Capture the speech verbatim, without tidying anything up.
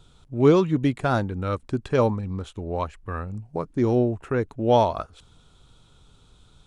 Will you be kind enough to tell me, Mister Washburn, what the old trick was?"